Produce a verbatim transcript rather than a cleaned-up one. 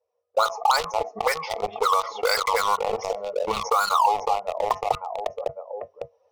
Das einzig Menschliche, was zu erkennen ist, sind seine Augen.